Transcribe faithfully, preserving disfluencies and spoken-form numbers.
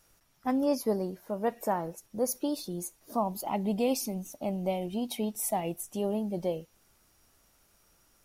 Unusually for reptiles, this species forms aggregations in their retreat sites during the day.